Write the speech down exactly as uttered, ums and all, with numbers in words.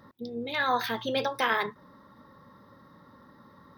อืม ไม่เอาอะค่ะ พี่ไม่ต้องการ